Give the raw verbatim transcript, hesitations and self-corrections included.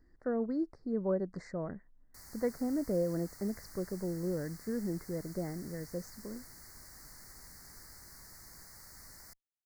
For a week he avoided the shore, but there came a day when its inexplicable lure drew him to it again irresistibly.